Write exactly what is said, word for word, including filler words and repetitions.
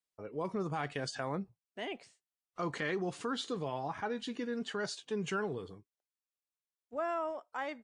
Welcome to the podcast, Helen. Thanks. Okay, well, first of all, how did you get interested in journalism? Well, I've